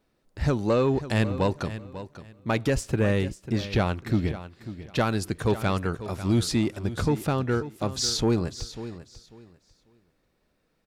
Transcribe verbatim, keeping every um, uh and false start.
Hello, Hello and, welcome. and welcome. My guest today, My guest today is John Coogan. John, Coogan. John is the co-founder, co-founder of Lucy and the co-founder, co-founder of Soylent. Soylent.